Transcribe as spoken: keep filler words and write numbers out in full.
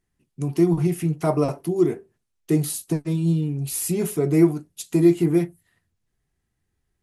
não tem o riff em tablatura, tem, tem cifra, daí eu teria que ver.